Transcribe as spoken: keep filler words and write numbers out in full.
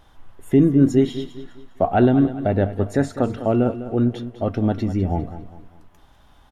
finden sich vor allem bei der Prozesskontrolle und Automatisierung.